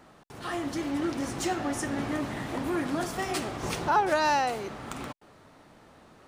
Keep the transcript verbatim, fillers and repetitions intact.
Hi, I'm Jenny. You know this is Chatboy seven eight nine, and we're in Las Vegas. All right.